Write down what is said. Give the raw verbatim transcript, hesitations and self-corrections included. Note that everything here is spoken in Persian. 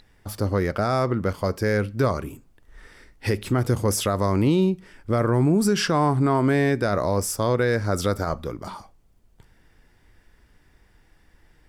هفته‌های قبل به خاطر دارین. حکمت خسروانی و رموز شاهنامه در آثار حضرت عبدالبها.